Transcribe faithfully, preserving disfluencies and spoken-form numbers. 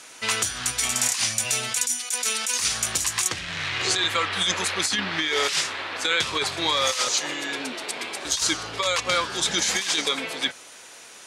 J'essaie de faire le plus de courses possible, mais euh, celle-là elle correspond à... Je suis... C'est pas la première course que je fais, ça me faisait